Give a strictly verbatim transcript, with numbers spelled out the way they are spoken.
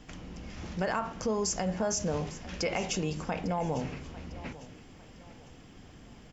But up close and personal, they're actually quite normal.